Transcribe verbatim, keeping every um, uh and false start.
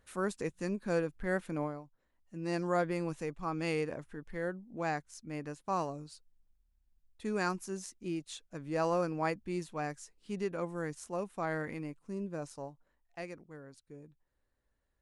first a thin coat of paraffin oil, and then rubbing with a pomade of prepared wax made as follows. Two ounces each of yellow and white beeswax heated over a slow fire in a clean vessel, agate ware is good.